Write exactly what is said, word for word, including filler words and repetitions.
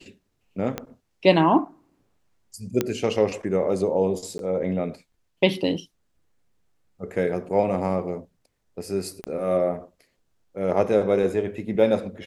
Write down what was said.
ne? Genau, Das ist ein britischer Schauspieler, also aus äh, England. richtig. Okay, hat braune Haare. Das ist, äh, äh, hat er bei der Serie Peaky Blinders mitgespielt?